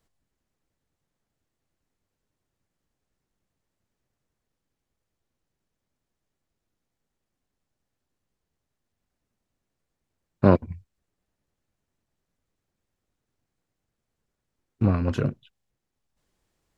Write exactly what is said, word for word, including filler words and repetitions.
あ、まあもちろん。